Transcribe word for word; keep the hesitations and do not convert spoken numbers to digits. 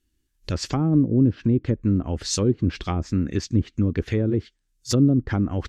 Das Fahren ohne Schneeketten auf solchen Straßen ist nicht nur gefährlich, sondern kann auch